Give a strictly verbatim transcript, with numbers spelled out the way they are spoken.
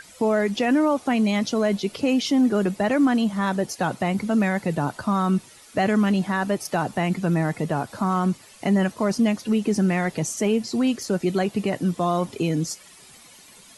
For general financial education, go to better money habits dot bank of america dot com, better money habits dot bank of america dot com. And then, of course, next week is America Saves Week. So if you'd like to get involved in